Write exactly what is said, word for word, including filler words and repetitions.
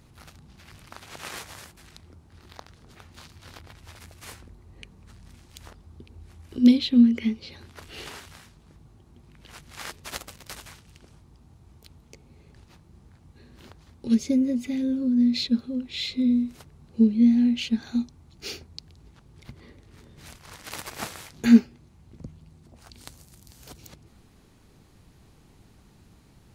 没什么感想。我现在在录的时候是五月二十号。